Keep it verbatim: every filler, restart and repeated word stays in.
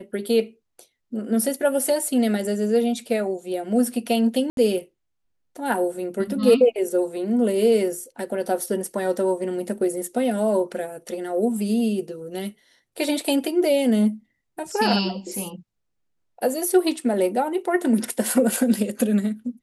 Porque, não sei se pra você é assim, né? Mas às vezes a gente quer ouvir a música e quer entender. Então, ah, ouvi em Uhum. português, ouvi em inglês. Aí quando eu tava estudando espanhol, eu tava ouvindo muita coisa em espanhol pra treinar o ouvido, né? Porque a gente quer entender, né? Aí eu falei, ah, Sim, mas sim. às vezes se o ritmo é legal, não importa muito o que tá falando a letra, né?